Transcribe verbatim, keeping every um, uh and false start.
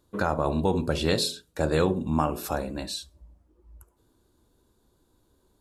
Cava un bon pagès que Déu malfaenés.